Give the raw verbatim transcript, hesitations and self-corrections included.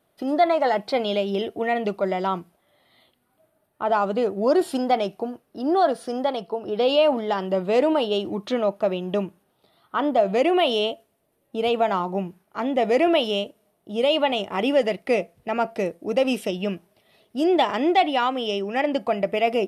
சிந்தனைகள் அற்ற நிலையில் உணர்ந்து கொள்ளலாம். அதாவது ஒரு சிந்தனைக்கும் இன்னொரு சிந்தனைக்கும் இடையே உள்ள அந்த வெறுமையை உற்று நோக்க வேண்டும். அந்த வெறுமையே இறைவனாகும். அந்த வெறுமையே இறைவனை அறிவதற்கு நமக்கு உதவி செய்யும். இந்த அந்தர்யாமியை உணர்ந்து கொண்ட பிறகு